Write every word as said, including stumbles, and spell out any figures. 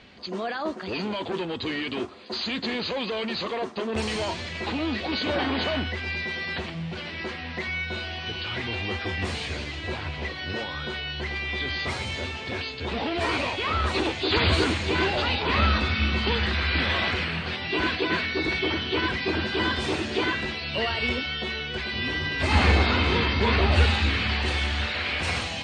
もらおうかや。女子供といえど聖帝サウザーに逆らった者には降伏すら許さん。ここまでだ。終わり。